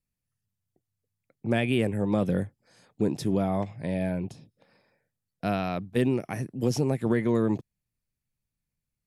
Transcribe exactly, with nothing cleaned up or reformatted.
Maggie and her mother went to WoW, and uh, Ben I wasn't like a regular employee.